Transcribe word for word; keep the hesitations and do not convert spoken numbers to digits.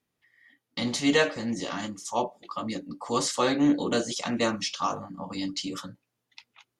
Entweder können sie einem vorprogrammierten Kurs folgen oder sich an Wärmestrahlern orientieren.